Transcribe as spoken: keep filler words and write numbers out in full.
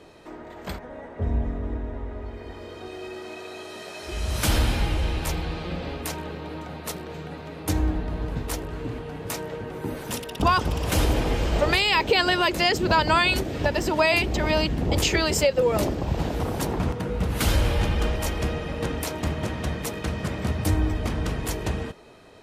Well, for me, I can't live like this without knowing that there's a way to really and truly save the world.